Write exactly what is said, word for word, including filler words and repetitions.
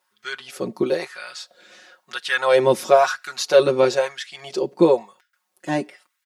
buddy van collega's. Omdat jij nou eenmaal vragen kunt stellen waar zij misschien niet op komen. Kijk,